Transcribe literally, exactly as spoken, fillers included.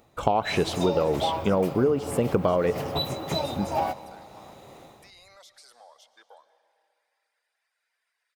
cautious with those. You know, really think about it.